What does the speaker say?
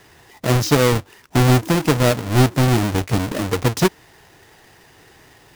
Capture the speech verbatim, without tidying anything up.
And so when you think about weeping and the, and the particular